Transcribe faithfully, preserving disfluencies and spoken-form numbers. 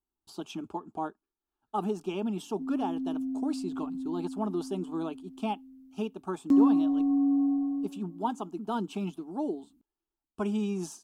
such an important part of his game, and he's so good at it that of course he's going to. Like, it's one of those things where, like, you can't hate the person doing it. Like, if you want something done, change the rules. But he's